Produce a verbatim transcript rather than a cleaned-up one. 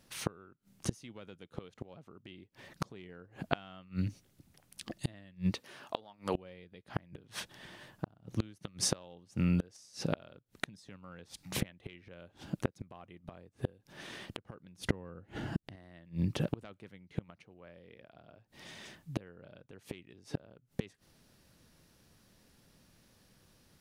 for to see whether the coast will ever be clear. Um, and along the way, they kind of uh, lose themselves in this uh, consumerist fantasia that's embodied by the department store, and uh, without giving too much away, uh, their uh, their fate is uh, basically